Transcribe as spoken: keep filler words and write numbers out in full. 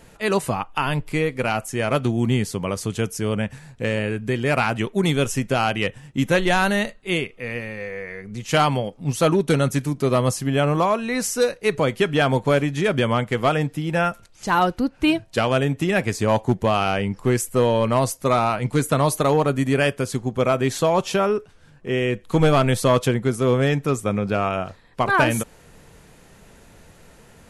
e lo fa anche grazie a Raduni, insomma l'associazione eh, delle radio universitarie italiane. E eh, diciamo un saluto innanzitutto da Massimiliano Lollis, e poi chi abbiamo qua a regia? Abbiamo anche Valentina. Ciao a tutti. Ciao Valentina, che si occupa in, questo nostra, in questa nostra ora di diretta, si occuperà dei social. E come vanno i social in questo momento? Stanno già partendo? Ma